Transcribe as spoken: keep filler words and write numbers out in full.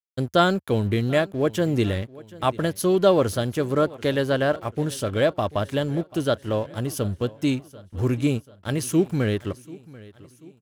तान कौंडिण्याक वचन दिलें, आपणे चवदा वर्सांचें व्रत केलें जाल्यार आपूण सगळ्या पापांतल्यान मुक्त जातलों आनी संपत्ती, भुरगीं आनी सूख मेळयतलों.